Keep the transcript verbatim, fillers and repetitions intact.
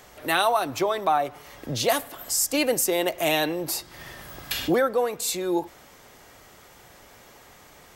Now I'm joined by Jeff Stevenson, and we're going to